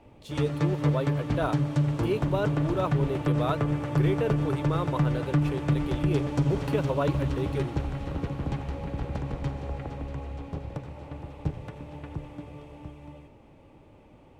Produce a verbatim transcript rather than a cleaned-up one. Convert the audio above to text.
चिएथू हवाई अड्डा एक बार पूरा होने के बाद ग्रेटर कोहिमा महानगर क्षेत्र के लिए मुख्य हवाई अड्डे के रूप